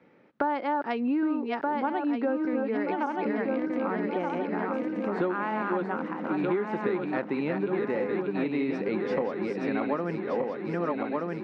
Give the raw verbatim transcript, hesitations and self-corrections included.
But uh, you, yeah, but why don't you go through your experience on getting out? So, I have not had so here's the thing. At the end of the day, it is a choice, and I want to, you know what I want to